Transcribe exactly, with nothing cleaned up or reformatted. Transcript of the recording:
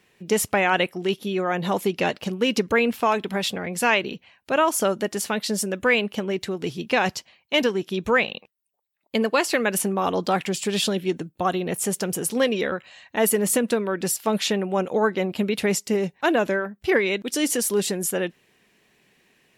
dysbiotic, leaky, or unhealthy gut can lead to brain fog, depression, or anxiety, but also that dysfunctions in the brain can lead to a leaky gut and a leaky brain. In the Western medicine model, doctors traditionally viewed the body and its systems as linear, as in a symptom or dysfunction in one organ can be traced to another, period, which leads to solutions that